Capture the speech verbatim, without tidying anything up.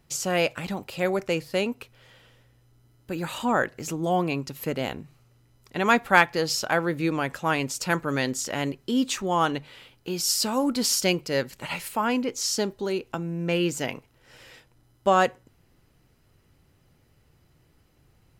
say, I don't care what they think, but your heart is longing to fit in. And in my practice, I review my clients' temperaments, and each one is so distinctive that I find it simply amazing. But